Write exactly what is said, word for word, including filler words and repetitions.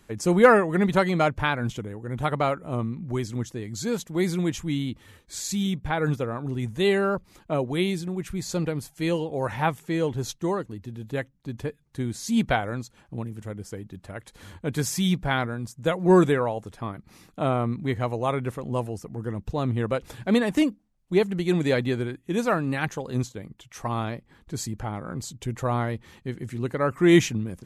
So we are we're going to be talking about patterns today. We're going to talk about um, ways in which they exist, ways in which we see patterns that aren't really there, uh, ways in which we sometimes fail or have failed historically to detect, detect to see patterns. I won't even try to say detect, uh, to see patterns that were there all the time. Um, we have a lot of different levels that we're going to plumb here. But, I mean, I think we have to begin with the idea that it is our natural instinct to try to see patterns, to try, if, if you look at our creation myth,